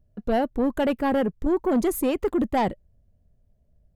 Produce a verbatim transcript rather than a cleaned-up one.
இப்ப பூக்கடைக்காரர் பூ கொஞ்சம் சேர்த்து கொடுத்தார்.